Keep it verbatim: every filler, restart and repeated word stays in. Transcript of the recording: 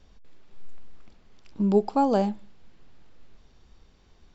буква лэ